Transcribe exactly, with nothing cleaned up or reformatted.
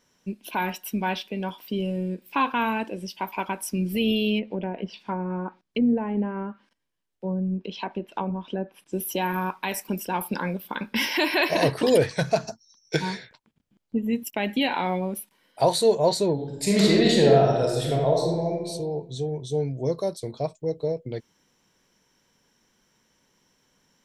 fahre ich zum Beispiel noch viel Fahrrad. Also ich fahre Fahrrad zum See oder ich fahre Inliner. Und ich habe jetzt auch noch letztes Jahr Eiskunstlaufen angefangen. Oh, cool. Ja. Wie sieht es bei dir aus? Auch so, auch so ziemlich ähnliche Art. Also ich mache auch so morgens so, so, so ein Workout, so ein Kraftworkout. Und da